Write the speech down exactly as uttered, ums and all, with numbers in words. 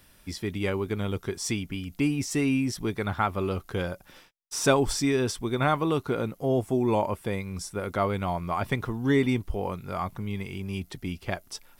This video, we're going to look at C B D Cs, we're going to have a look at Celsius, we're going to have a look at an awful lot of things that are going on that I think are really important that our community need to be kept